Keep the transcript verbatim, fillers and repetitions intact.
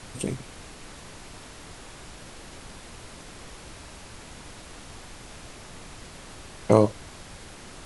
Okay. Ciao.